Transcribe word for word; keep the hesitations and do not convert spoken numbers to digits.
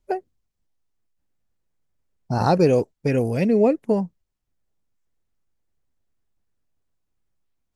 Ah, pero, pero bueno, igual, pues.